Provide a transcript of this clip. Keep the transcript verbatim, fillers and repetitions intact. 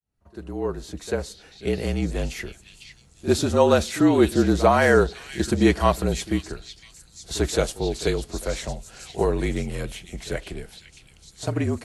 The door to success in any venture. This is no less true if your desire is to be a confident speaker, a successful sales professional, or a leading edge executive. Somebody who